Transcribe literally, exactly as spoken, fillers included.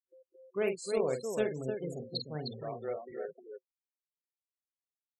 Great sword certainly isn't the flame.